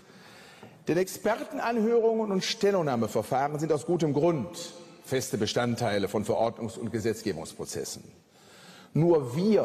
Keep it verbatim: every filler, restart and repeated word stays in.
Denn Expertenanhörungen und Stellungnahmeverfahren sind aus gutem Grund feste Bestandteile von Verordnungs- und Gesetzgebungsprozessen. Nur wir